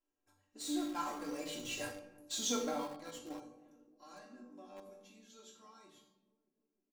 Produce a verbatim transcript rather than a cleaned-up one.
This is about relationship. This is about, guess what? I'm in love with Jesus Christ.